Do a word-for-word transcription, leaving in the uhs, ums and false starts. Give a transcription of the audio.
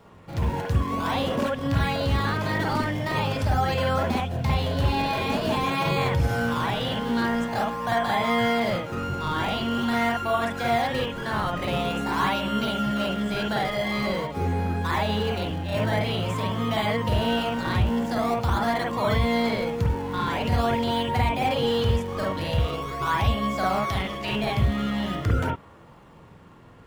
confident.